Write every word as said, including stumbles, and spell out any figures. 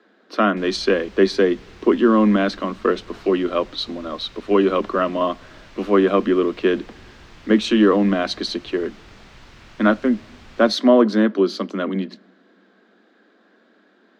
time they say, they say, put your own mask on first before you help someone else, before you help grandma, before you help your little kid. Make sure your own mask is secured. And I think that small example is something that we need to